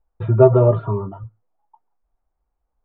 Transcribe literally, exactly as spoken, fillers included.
ciutat de Barcelona.